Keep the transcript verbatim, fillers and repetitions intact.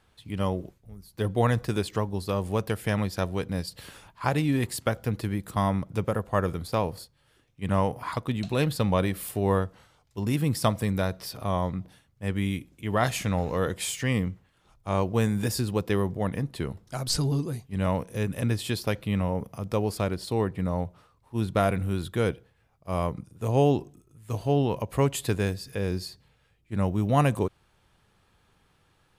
you know, they're born into the struggles of what their families have witnessed. How do you expect them to become the better part of themselves? You know, how could you blame somebody for believing something that's um, maybe irrational or extreme uh, when this is what they were born into? Absolutely. You know, and, and it's just like, you know, a double-sided sword, you know, who's bad and who's good. Um, the whole the whole approach to this is, you know, we want to go